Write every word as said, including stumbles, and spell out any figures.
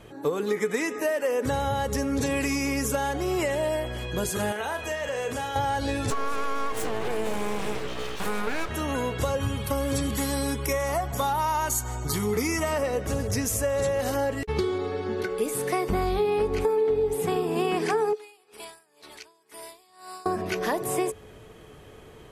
ओ लिख दी तेरे ना जिंदड़ी जानिए बस रहना तेरे नाल तू पल पल दिल के पास जुड़ी रहे तुझसे हर इस कदर तुमसे हमें प्यार हो गया हद से